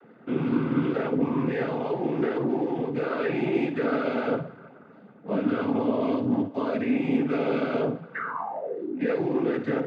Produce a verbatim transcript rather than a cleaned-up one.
يرونه بعيدا ونراه قريبا يوم